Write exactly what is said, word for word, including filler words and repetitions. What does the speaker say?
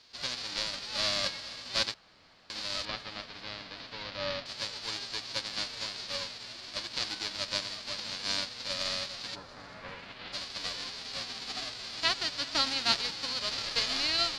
Tell me about your cool little spin move.